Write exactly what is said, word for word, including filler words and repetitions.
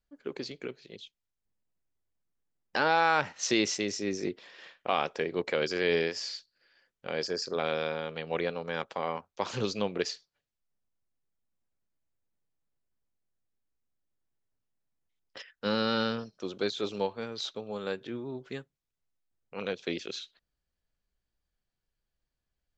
Creo que sí, creo que sí. Ah, sí, sí, sí, sí. Ah, te digo que a veces, a veces la memoria no me da para los nombres. Ah, tus besos mojas como la lluvia. Unos feitos.